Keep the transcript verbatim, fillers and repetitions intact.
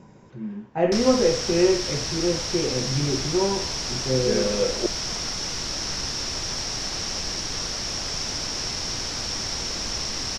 Hmm. I really want to experience experience stay at village. You know, it's a yeah.